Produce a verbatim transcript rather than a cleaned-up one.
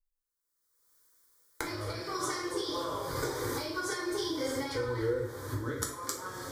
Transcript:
April seventeenth. April seventeenth is the day.